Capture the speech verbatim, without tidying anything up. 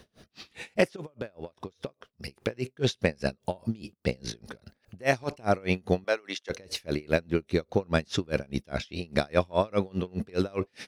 Egy szóval beavatkoztak, mégpedig közpénzen, a mi pénzünkön. De határainkon belül is csak egyfelé lendül ki a kormány szuverenitási ingája, ha arra gondolunk például,